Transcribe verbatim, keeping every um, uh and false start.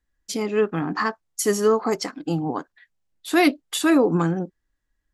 一些日本人他其实都会讲英文，所以所以我们